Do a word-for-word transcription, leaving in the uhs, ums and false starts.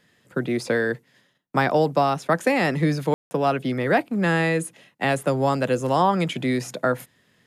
producer, my old boss, Roxanne, whose voice a lot of you may recognize as the one that has long introduced our